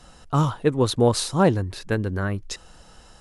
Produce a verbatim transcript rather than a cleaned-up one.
Ah, it was more silent than the night.